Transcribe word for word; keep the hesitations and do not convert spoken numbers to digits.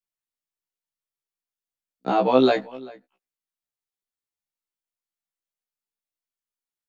انا بقول لك.